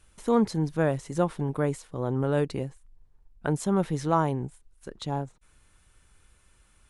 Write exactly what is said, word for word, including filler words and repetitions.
Thornton's verse is often graceful and melodious, and some of his lines, such as